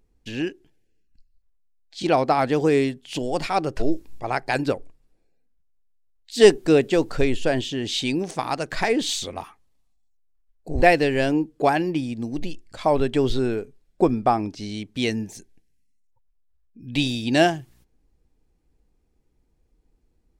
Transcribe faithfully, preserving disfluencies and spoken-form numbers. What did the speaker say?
时，鸡老大就会啄他的头，把他赶走。这个就可以算是刑罚的开始了。古代的人管理奴隶，靠的就是棍棒及鞭子。礼呢，